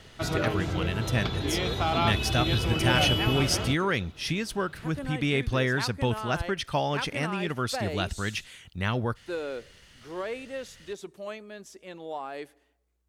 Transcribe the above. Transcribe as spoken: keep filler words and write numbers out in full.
To everyone in attendance. Next up is Natasha Boyce Deering. She has worked with P B A players at both Lethbridge College and the University of Lethbridge. Now work. The greatest disappointments in life